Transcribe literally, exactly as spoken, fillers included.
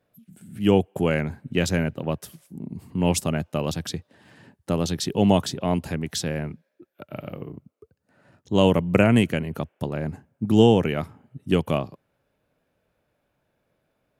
joukkueen jäsenet ovat nostaneet tällaiseksi, tällaiseksi omaksi anthemikseen äh, Laura Braniganin kappaleen Gloria, joka